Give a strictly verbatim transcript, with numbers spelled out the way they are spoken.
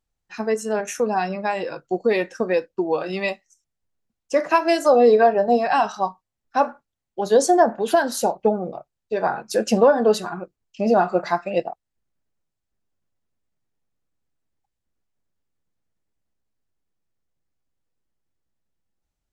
咖啡机的数量应该也不会特别多，因为其实咖啡作为一个人的一个爱好，它我觉得现在不算小众了，对吧？就挺多人都喜欢喝，挺喜欢喝咖啡的。